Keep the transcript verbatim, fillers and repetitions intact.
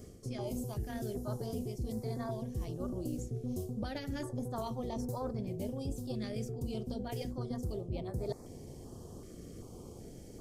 Se ha destacado el papel de su entrenador Jairo Ruiz. Barajas está bajo las órdenes de Ruiz, quien ha descubierto varias joyas colombianas de la